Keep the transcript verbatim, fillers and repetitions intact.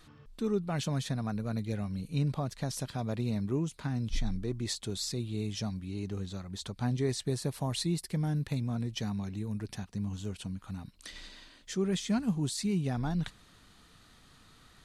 درود بر شما شنوندگان گرامی. این پادکست خبری امروز پنج شنبه بیست و سوم ژانویه دو هزار و بیست و پنج اس‌بی‌اس فارسی است که من پیمان جمالی اون رو تقدیم حضورتون میکنم. شورشیان حوثی یمن